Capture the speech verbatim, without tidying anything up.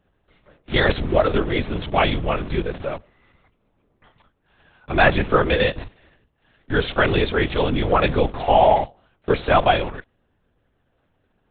Here's one of the reasons why you want to do this, though. Imagine for a minute you're as friendly as Rachel and you want to go call for sale by owner.